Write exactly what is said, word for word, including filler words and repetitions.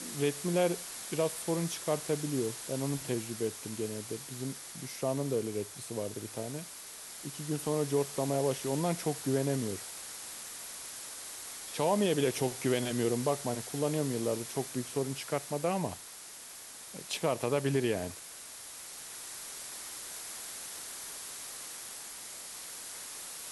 Retmiler biraz sorun çıkartabiliyor. Ben onu tecrübe ettim genelde. Bizim Büşra'nın da öyle retmisi vardı bir tane. İki gün sonra cortlamaya başlıyor. Ondan çok güvenemiyorum. Xiaomi'ye bile çok güvenemiyorum. Bakma hani kullanıyorum yıllardır. Çok büyük sorun çıkartmadı ama çıkartabilir yani.